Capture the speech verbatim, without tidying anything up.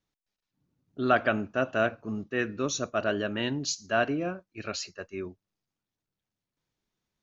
La cantata conté dos aparellaments d'ària i recitatiu.